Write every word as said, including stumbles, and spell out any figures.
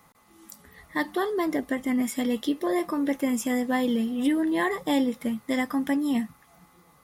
Actualmente pertenece al equipo de competencia de baile Junior Elite de la compañía.